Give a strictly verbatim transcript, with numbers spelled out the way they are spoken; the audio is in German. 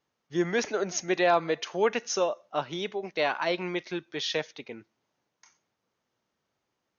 Wir müssen uns mit der Methode zur Erhebung der Eigenmittel beschäftigen.